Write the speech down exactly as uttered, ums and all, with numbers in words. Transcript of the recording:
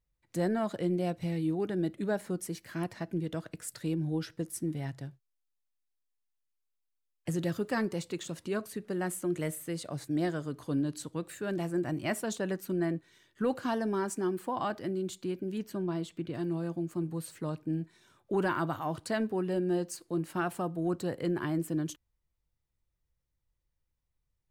Dennoch in der Periode mit über vierzig Grad hatten wir doch extrem hohe Spitzenwerte. Also der Rückgang der Stickstoffdioxidbelastung lässt sich auf mehrere Gründe zurückführen. Da sind an erster Stelle zu nennen lokale Maßnahmen vor Ort in den Städten, wie zum Beispiel die Erneuerung von Busflotten oder aber auch Tempolimits und Fahrverbote in einzelnen Städten.